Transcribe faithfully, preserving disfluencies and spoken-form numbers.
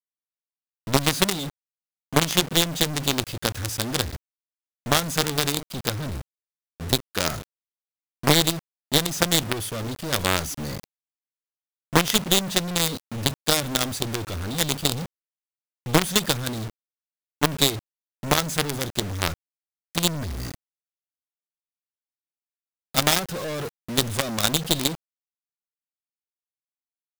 وہ سنیے منشی پریم چند کی لکھی کتھا سنگرہ مانسروور ایک کی کہانی دھکار، میری یعنی سمیر گوسوامی کی آواز میں۔ منشی پریم چند نے دھکار نام سے دو کہانیاں لکھی ہیں۔ دوسری کہانی ان کے مانسروور کے بھاگ تین میں ہے۔ اناتھ اور ودھوا مانی کے لیے